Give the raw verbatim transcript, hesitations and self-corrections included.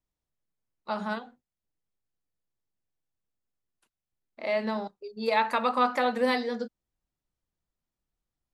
Aham. É, não. E acaba com aquela adrenalina do.